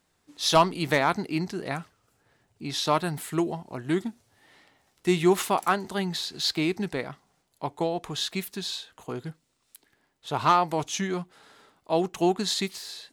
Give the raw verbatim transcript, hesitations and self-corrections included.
som i verden intet er, i sådan flor og lykke, det jo forandrings skæbnebær og går på skiftes krykke. Så har vor tyr og drukket sit